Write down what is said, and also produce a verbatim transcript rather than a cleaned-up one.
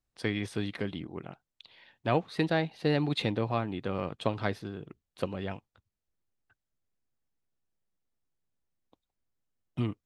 这也是一个礼物了。然后现在现在目前的话，你的状态是怎么样？嗯